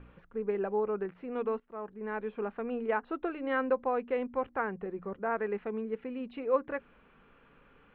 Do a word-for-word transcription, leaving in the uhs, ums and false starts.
Scrive il lavoro del Sinodo straordinario sulla famiglia, sottolineando poi che è importante ricordare le famiglie felici, oltre